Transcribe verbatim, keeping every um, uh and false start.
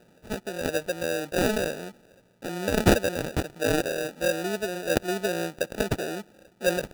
leaving the sentence